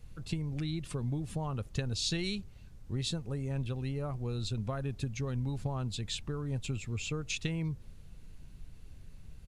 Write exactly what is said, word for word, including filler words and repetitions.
team lead for MUFON of Tennessee. Recently, Angelia was invited to join MUFON's Experiencers research team.